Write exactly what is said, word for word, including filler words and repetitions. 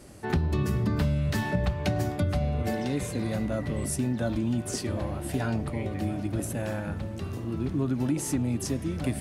Esteri è andato sin dall'inizio a fianco di, di queste lodevolissime iniziative che